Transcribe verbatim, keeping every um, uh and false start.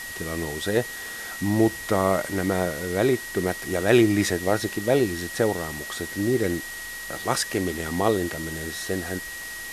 tila nousee. Mutta nämä välittömät ja välilliset, varsinkin välilliset seuraamukset, niiden laskeminen ja mallintaminen, senhän